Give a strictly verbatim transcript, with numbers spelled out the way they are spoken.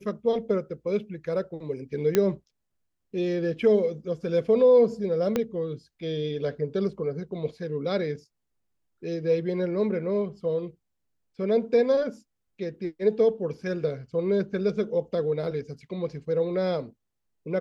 factual, pero te puedo explicar a cómo lo entiendo yo. Eh, de hecho, los teléfonos inalámbricos, que la gente los conoce como celulares, eh, de ahí viene el nombre, ¿no? Son, son antenas que tienen todo por celda, son celdas octagonales, así como si fuera una, una